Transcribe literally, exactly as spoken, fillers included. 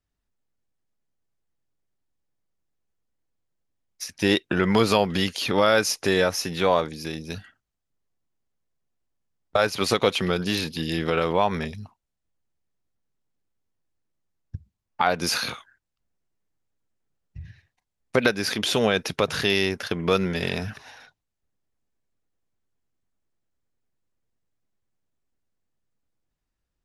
C'était le Mozambique. Ouais, c'était assez dur à visualiser. Ouais, c'est pour ça que quand tu m'as dit, j'ai dit, il va l'avoir, mais. Ah, la descri- en fait, la description elle était pas très très bonne, mais.